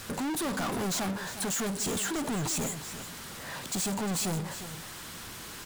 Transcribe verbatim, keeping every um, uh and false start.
工作岗位上做出了杰出的贡献。这些贡献